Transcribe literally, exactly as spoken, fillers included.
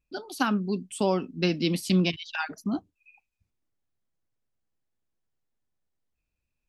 Duydun mu sen bu sor dediğimiz Simge'nin şarkısını?